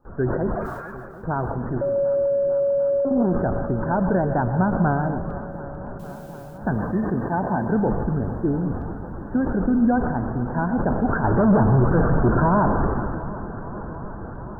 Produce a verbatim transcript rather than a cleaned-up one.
โดยใช้ Cloud Computing ร่วมมือกับสินค้าแบรนด์ดังมากมายสั่งซื้อสินค้าผ่านระบบเสมือนจริงช่วยกระตุ้นยอดขายสินค้าให้กับผู้ขายได้อย่างมีประสิทธิภาพ